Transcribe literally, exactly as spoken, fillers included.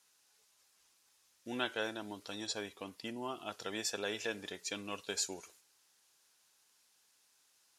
Una cadena montañosa discontinua atraviesa la isla en dirección norte-sur.